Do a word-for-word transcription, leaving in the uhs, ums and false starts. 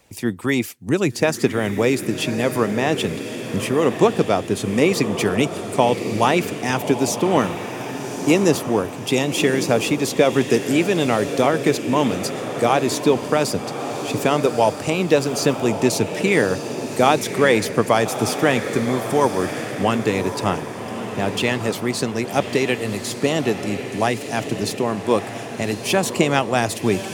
through grief really tested her in ways that she never imagined. And she wrote a book about this amazing journey called Life After the Storm. In this work, Jan shares how she discovered that even in our darkest moments, God is still present. She found that while pain doesn't simply disappear, God's grace provides the strength to move forward one day at a time. Now, Jan has recently updated and expanded the Life After the Storm book, and it just came out last week.